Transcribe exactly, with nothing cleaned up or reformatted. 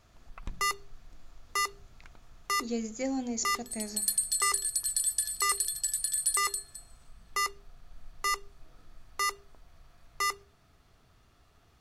я сделана из протезов.